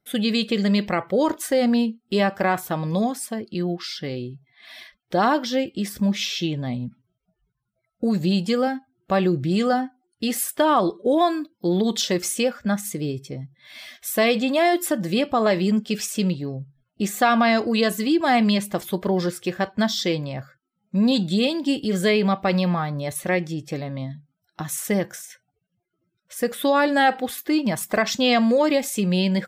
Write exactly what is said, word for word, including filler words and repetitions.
с удивительными пропорциями и окрасом носа и ушей. Также и с мужчиной. Увидела, полюбила, и стал он лучше всех на свете. Соединяются две половинки в семью. И самое уязвимое место в супружеских отношениях – не деньги и взаимопонимание с родителями, а секс. Сексуальная пустыня страшнее моря семейных